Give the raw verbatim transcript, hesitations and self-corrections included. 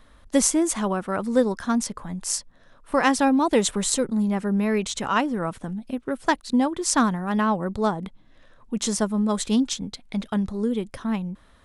This is, however, of little consequence, for as our mothers were certainly never married to either of them, it reflects no dishonor on our blood, which is of a most ancient and unpolluted kind.